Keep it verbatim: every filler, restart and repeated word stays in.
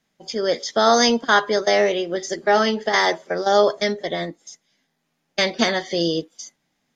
to its falling popularity was the growing fad for low impedance antenna feeds.